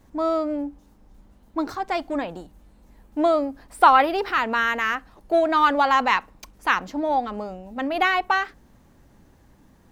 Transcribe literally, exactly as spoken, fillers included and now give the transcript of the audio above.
มึงมึงเข้าใจกูหน่อยดิมึงสองอาทิตย์ที่ผ่านมานะกูนอนวันละแบบสามชั่วโมงอะมึงมันไม่ได้ปะ